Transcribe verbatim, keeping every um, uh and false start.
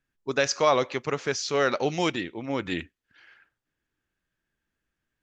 O da escola, que o professor, o Moody, o Moody.